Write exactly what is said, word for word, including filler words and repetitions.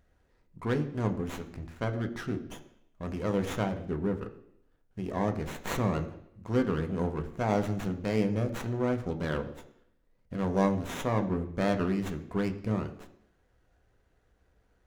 Great numbers of Confederate troops on the other side of the river, the August sun glittering over thousands of bayonets and rifle barrels, and along the somber batteries of great guns.